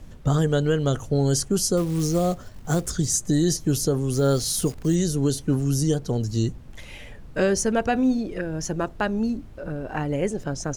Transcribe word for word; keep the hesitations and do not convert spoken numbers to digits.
par Emmanuel Macron. Est-ce que ça vous a attristé? Est-ce que ça vous a surprise ou est-ce que vous y attendiez? Euh, ça m'a pas mis, euh, ça m'a pas mis euh, à l'aise. Enfin, ça